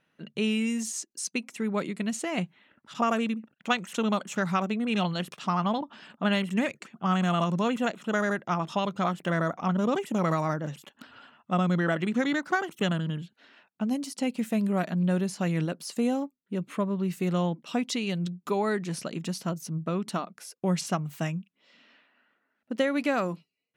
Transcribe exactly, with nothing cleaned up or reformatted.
is speak through what you're going to say. Hi, thanks so much for having me on this panel. My name's Nick. I'm a voice expert, a podcaster, and a voiceover artist. I'm going to be ready for your questions. And then just take your finger out and notice how your lips feel. You'll probably feel all pouty and gorgeous like you've just had some Botox or something. But there we go.